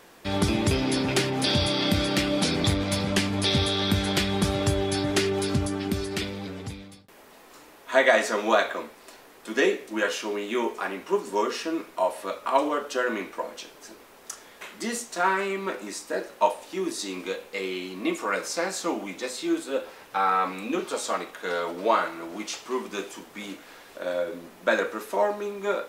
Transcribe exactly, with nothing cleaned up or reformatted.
Hi guys and welcome! Today we are showing you an improved version of uh, our Termin project. This time, instead of using an infrared sensor, we just use a um, ultrasonic uh, one, which proved to be uh, better performing